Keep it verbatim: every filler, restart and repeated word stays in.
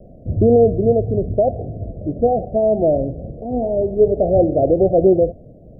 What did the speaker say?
Ini dia nak kena stop. Kita sama. Ah, dia bertahan. Tak ada apa-apa.